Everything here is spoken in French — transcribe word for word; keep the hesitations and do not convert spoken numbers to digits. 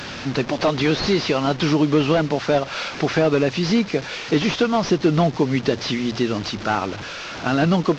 Et pourtant Dieu sait si on en a toujours eu besoin pour faire, pour faire de la physique. Et justement cette non-commutativité dont il parle, hein, la non